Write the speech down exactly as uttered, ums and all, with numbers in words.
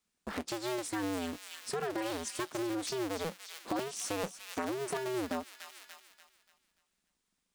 はちじゅうさんねん、ソロ第一作目のシングル、ホイッスル、ダウンザウンド。